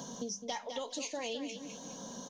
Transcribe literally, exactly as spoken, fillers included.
He's that Doctor Strange